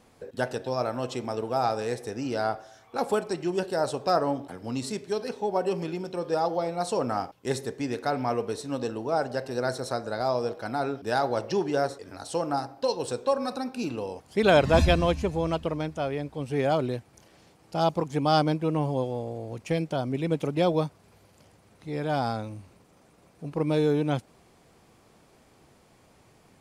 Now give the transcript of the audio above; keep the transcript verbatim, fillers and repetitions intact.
ya que toda la noche y madrugada de este día, las fuertes lluvias que azotaron al municipio dejó varios milímetros de agua en la zona. Este pide calma a los vecinos del lugar, ya que gracias al dragado del canal de aguas lluvias en la zona, todo se torna tranquilo. Sí, la verdad que anoche fue una tormenta bien considerable. Estaba aproximadamente unos ochenta milímetros de agua, que eran un promedio de unas